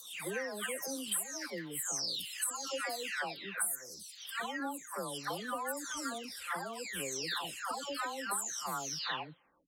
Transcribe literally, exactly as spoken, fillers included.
Wherever and whenever you find Shopify's got you covered. Sign up for a one dollar per month trial period at shopify dot com slash